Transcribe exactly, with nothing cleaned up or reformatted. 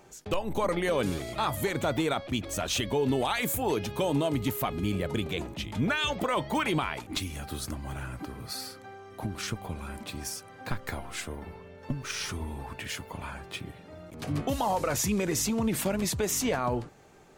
Don Corleone, a verdadeira pizza chegou no iFood com o nome de Família Briguente. Não procure mais! Dia dos Namorados, com chocolates Cacau Show. Um show de chocolate. Uma obra assim merecia um uniforme especial.